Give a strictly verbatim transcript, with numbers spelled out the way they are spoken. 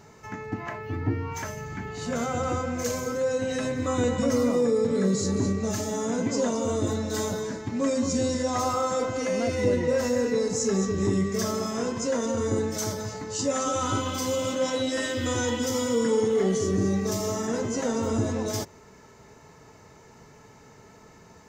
मधुर सुना जाना मुझे आके दर्श दिखा जाना शाम मुरली मधुर सुना जाना।